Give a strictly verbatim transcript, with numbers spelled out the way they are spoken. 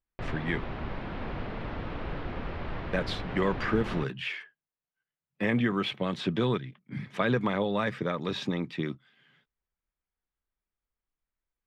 for you. That's your privilege and your responsibility. If I live my whole life without listening to